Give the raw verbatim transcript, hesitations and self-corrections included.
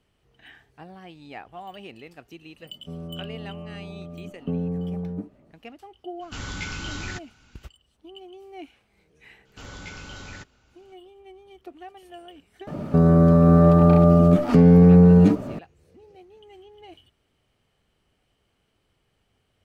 อะไรอ่ะพ่อไม่เห็นเล่นกับจี๊ดลิศเลยก็เล่นแล้วไงจี๊ดเสร็จลีน้องแก้มน้องแก้มไม่ต้องกลัวนี่ไงนี่ไงนี่ไงนี่ไงนี่ไงตบหน้ามันเลย